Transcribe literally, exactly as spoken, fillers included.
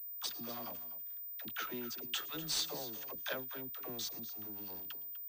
Now, it creates a twin soul for every person in the world.